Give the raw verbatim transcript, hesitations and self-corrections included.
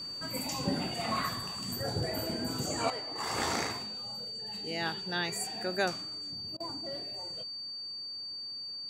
Yeah, nice. Go, go.